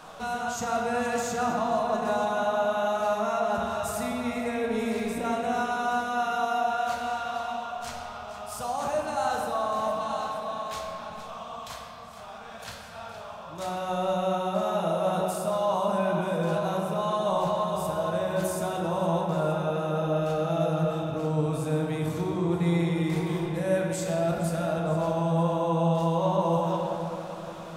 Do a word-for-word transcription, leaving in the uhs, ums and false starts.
شب شهادت سینه میزنم صاحب عذاب من صاحب عذاب سر سلامت روزه میخونی امشب تنها